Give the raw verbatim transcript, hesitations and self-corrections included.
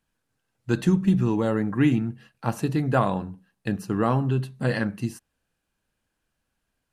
The two people wearing green are sitting down and surrounded by empty